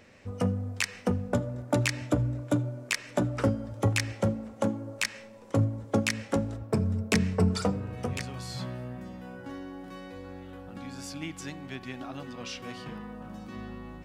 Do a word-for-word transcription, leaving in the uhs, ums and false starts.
Jesus, und dieses Lied singen wir dir in all unserer Schwäche.